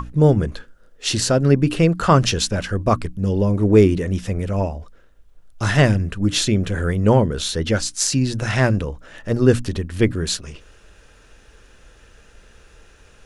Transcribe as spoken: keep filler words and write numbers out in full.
moment, she suddenly became conscious that her bucket no longer weighed anything at all. A hand, which seemed to her enormous, had just seized the handle and lifted it vigorously.